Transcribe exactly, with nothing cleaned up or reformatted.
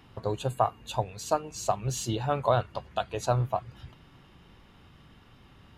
角度出發，重新審視香港人獨特嘅身份